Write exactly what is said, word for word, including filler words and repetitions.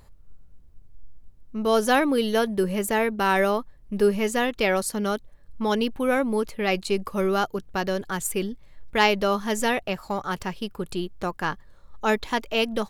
বজাৰ মূল্যত দুহেজাৰ বাৰ দুহেজাৰ তেৰ চনত মণিপুৰৰ মুঠ ৰাজ্যিক ঘৰুৱা উৎপাদন আছিল প্ৰায় দহ হাজাৰ এশ আঠাশী কোটি টকা অৰ্থাৎ এক